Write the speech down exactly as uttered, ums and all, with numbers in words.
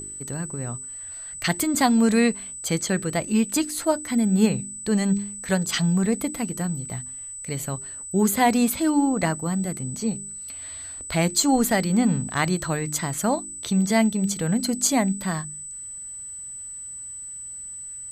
기도 하고요. 같은 작물을 제철보다 일찍 수확하는 일 또는 그런 작물을 뜻하기도 합니다. 그래서 오사리 새우라고 한다든지 배추 오사리는 알이 덜 차서 김장김치로는 좋지 않다.